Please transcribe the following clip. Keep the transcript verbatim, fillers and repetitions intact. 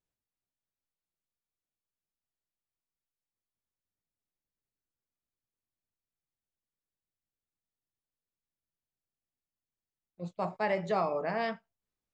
Lo sto a fare già ora, eh?